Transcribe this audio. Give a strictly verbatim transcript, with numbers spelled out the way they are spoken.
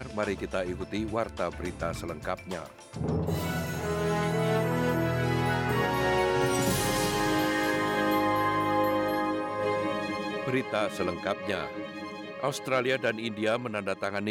Mari kita ikuti warta berita selengkapnya. Berita selengkapnya, Australia dan India menandatangani